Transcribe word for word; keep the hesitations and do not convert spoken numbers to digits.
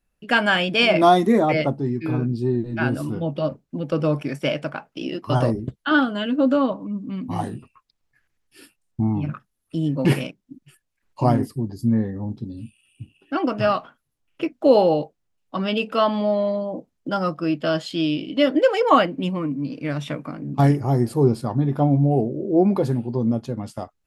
行かないで、ないであったという感じです。あの、元、元同級生とかっていうこと。はい、ああ、なるほど。うんうんうん、はい。うん、いや、いいご経験。はい、そうですね、本当に。なんかじゃあ、結構、アメリカも長くいたし、で、でも今は日本にいらっしゃる感じ。はい、はい、そうです。アメリカももう大昔のことになっちゃいました。